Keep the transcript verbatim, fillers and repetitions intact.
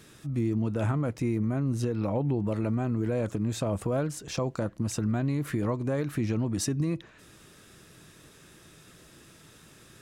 بمداهمة منزل عضو برلمان ولاية نيو ساوث ويلز شوكت مسلماني في روكديل في جنوب سيدني.